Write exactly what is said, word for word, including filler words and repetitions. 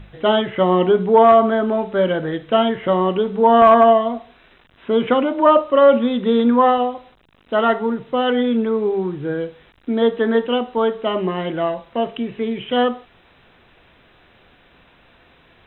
C'est un champ de bois, mais mon père avait un champ de bois. Ce champ de bois produit des noix, ça la goule farineuse. Mais te mettras pas ta main là, parce qu'il s'échappe